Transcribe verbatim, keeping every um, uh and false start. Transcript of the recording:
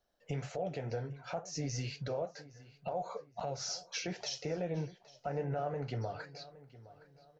Im Folgenden hat sie sich dort auch als Schriftstellerin einen Namen gemacht.